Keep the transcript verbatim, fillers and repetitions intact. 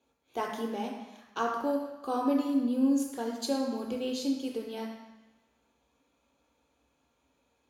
تاکہ میں آپ کو کامیڈی، نیوز، کلچر، موٹیویشن کی دنیا